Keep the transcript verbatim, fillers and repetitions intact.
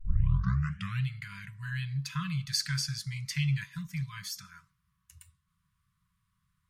From the dining guide, wherein Tani discusses maintaining a healthy lifestyle.